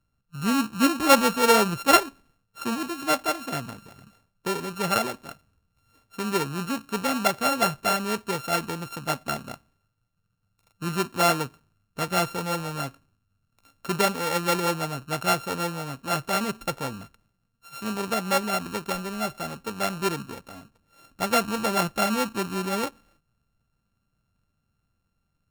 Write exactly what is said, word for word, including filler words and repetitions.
din, din profesörü olmuşlar, şimdi bütün kitaplarını sayamazlar. Böyle cehalet var. Şimdi vücut, kıdem, baka, vahdaniyet diye saydığımız sıfatlarda. Vücut, varlık, baka, son olmamak, kıdem evveli olmamak, baka, son olmamak, vahdaniyet tek olmak. Şimdi burada Mevla bize kendini nasıl tanıttı? Ben birim diye tanıttı. Fakat burada vahdaniyet dediğileri